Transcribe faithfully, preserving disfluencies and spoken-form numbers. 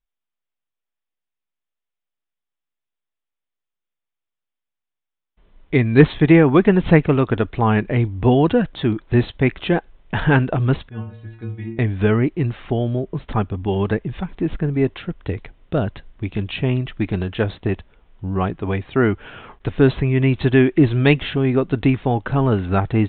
In this video we're going to take a look at applying a border to this picture, and I must be honest, it's going to be a very informal type of border. In fact, it's going to be a triptych, but we can change, we can adjust it right the way through. The first thing you need to do is make sure you got the default colors, that is